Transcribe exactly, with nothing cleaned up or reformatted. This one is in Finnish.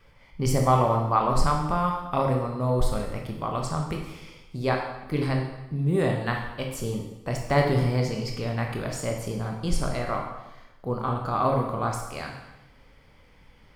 niin se valo on valosampaa, auringon nousu on jotenkin valosampi. Ja kyllähän myönnä, että siinä, tai täytyyhän Helsingissäkin jo näkyä se, että siinä on iso ero, kun alkaa aurinko laskea.